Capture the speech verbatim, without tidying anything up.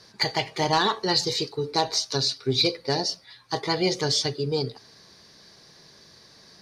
Detectarà les dificultats dels projectes a través del seguiment